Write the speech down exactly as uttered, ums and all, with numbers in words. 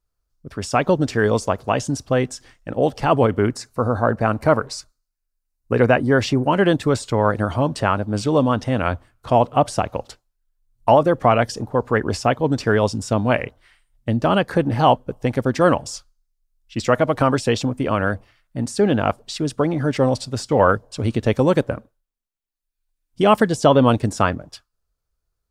with recycled materials like license plates and old cowboy boots for her hardbound covers. Later that year, she wandered into a store in her hometown of Missoula, Montana, called Upcycled. All of their products incorporate recycled materials in some way, and Donna couldn't help but think of her journals. She struck up a conversation with the owner, and soon enough, she was bringing her journals to the store so he could take a look at them. He offered to sell them on consignment.